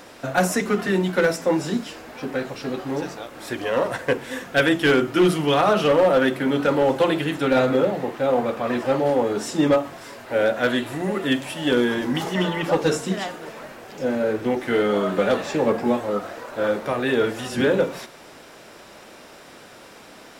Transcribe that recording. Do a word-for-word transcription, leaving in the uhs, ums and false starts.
À ses côtés, Nicolas Stanzik, je n'ai pas écorché votre nom, c'est bien, avec euh, deux ouvrages, hein, avec euh, notamment Dans les griffes de la Hammer, donc là on va parler vraiment euh, cinéma euh, avec vous, et puis euh, Midi Minuit Fantastique, euh, donc euh, bah là aussi on va pouvoir euh, euh, parler euh, visuel.